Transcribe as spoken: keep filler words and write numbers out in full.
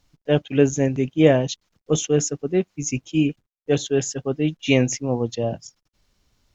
در طول زندگی‌اش با سوء استفاده فیزیکی یا سوء استفاده جنسی مواجه است.